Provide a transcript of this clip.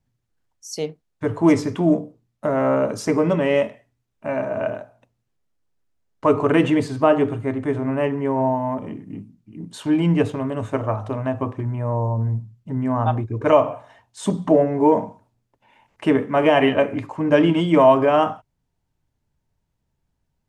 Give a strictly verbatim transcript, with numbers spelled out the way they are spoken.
Sì, Per cui se tu, eh, secondo me, eh, poi correggimi se sbaglio perché, ripeto, non è il mio... Sull'India sono meno ferrato, non è proprio il mio, il mio ah, ambito, però suppongo che magari il Kundalini Yoga